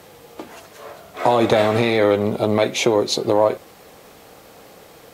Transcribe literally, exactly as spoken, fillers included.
eye down here and, and make sure it's at the right